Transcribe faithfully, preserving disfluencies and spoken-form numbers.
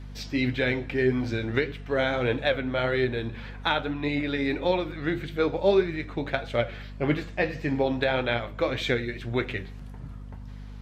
Steve Jenkins and Rich Brown and Evan Marion and Adam Neely and all of the Rufus Philpott, all of these cool cats, right? And we're just editing one down now. I've got to show you, it's wicked.